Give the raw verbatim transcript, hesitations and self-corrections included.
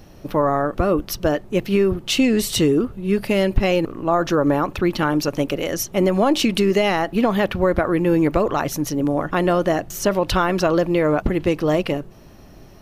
for our boats. But if you choose to, you can pay a larger amount, three times I think it is. And then once you do that, you don't have to worry about renewing your boat license anymore. I know that several times I live near a pretty big lake, a